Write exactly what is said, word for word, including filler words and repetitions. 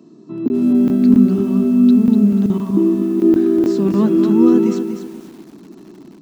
Tu no, tu no, sono a tua disposizione.